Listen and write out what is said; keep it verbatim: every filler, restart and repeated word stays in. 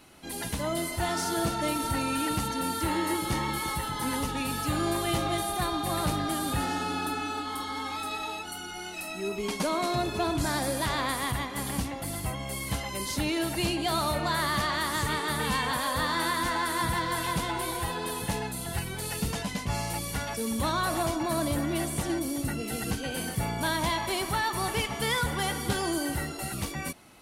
Those special things we used to do, you'll be doing with someone new. You'll be gone from my life, and she'll be your wife. Tomorrow morning real soon, yeah, my happy world will be filled with blue.